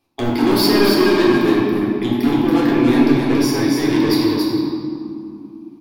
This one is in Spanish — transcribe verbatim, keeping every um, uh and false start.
Aunque no sea rápidamente, el tiempo va cambiando en la casa de Celia y de su esposo.